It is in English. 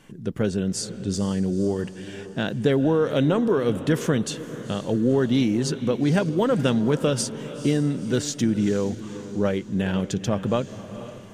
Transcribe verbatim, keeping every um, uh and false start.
the President's Design Award. Uh, there were a number of different uh, awardees, but we have one of them with us in the studio right now to talk about